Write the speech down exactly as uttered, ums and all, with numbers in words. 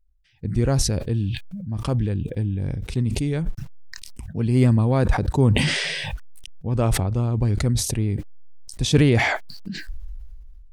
الدراسة ما قبل الكلينيكية، واللي هي مواد حتكون وظائف أعضاء، بايوكيمستري، تشريح،